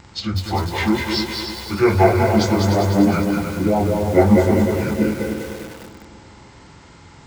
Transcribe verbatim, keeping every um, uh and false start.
Students playing tricks. Again, not because they're not really warm, wonderful people.